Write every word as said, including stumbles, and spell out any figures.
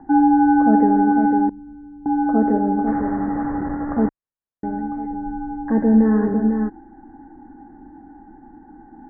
Adonai.